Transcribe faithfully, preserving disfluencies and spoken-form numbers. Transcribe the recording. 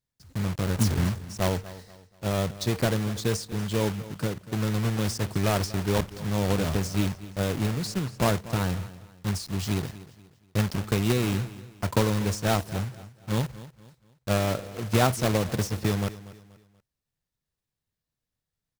spun împărăției. Mm-hmm. Sau uh, cei care muncesc un job, că, cum îl numim noi secular, să de opt nouă ore pe zi, uh, ei nu sunt part-time în slujire. Pentru că ei, acolo unde se află, nu? Uh, viața lor trebuie să fie o